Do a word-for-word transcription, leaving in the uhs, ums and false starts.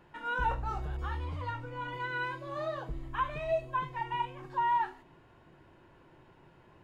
Alis, halap na mo! Alis, magkalain ako!